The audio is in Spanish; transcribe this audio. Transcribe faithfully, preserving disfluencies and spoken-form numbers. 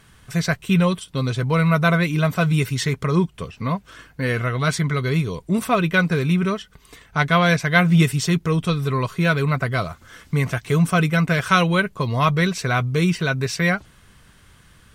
hace esas keynotes donde se pone en una tarde y lanza dieciséis productos, ¿no? Eh, recordad siempre lo que digo. Un fabricante de libros acaba de sacar dieciséis productos de tecnología de una tacada, mientras que un fabricante de hardware como Apple se las ve y se las desea